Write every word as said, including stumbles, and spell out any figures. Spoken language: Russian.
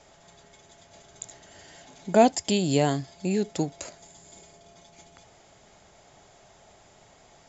гадкий я ютуб